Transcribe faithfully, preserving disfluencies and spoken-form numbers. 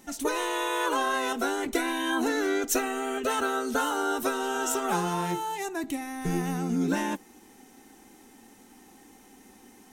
Just when I am the gal who turned out a lover's eye, I am the gal who left